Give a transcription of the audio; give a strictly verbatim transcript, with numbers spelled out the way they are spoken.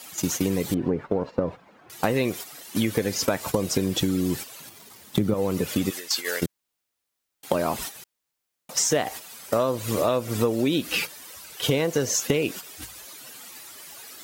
S E C, and they beat Wake Forest. So I think you could expect Clemson to to go undefeated this year and playoff. Set of of the week, Kansas State